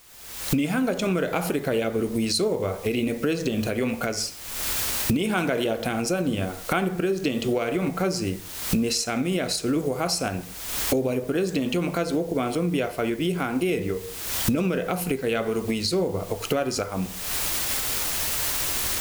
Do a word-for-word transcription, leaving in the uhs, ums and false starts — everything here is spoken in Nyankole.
Nihanga kyo muri Afrika ya burugwizoba erine president ali omukazi. Nihanga lya Tanzania kandi president wali omukazi ni Samia Suluhu Hassan obali president omukazi wokubanza omu byafayo bihanga eryo no muri Afrika ya burugwizoba okutwariza hamwe.